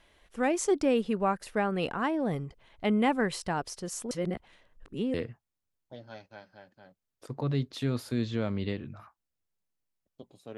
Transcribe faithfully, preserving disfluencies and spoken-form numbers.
Thrice a day he walks round the island and never stops to sleep in it. で、はいはいはいはいはい。そこで一応数字は見れるな。ちょっとそれ